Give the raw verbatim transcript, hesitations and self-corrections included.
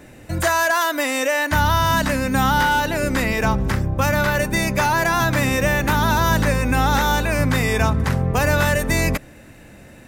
जरा मेरे नाल नाल मेरा परवरदिगारा, मेरे नाल नाल मेरा परवरदिगारा।